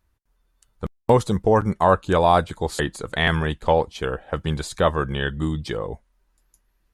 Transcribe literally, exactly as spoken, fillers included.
The most important archaeological sites of Amri culture have been discovered near Guzhou.